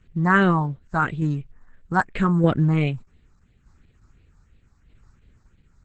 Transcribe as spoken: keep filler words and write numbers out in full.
Now, thought he, let come what may.